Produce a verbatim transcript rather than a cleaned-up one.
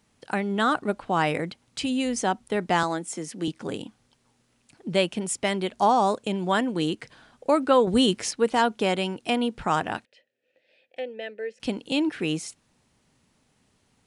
are not required to use up their balances weekly. They can spend it all in one week or go weeks without getting any product. And members can increase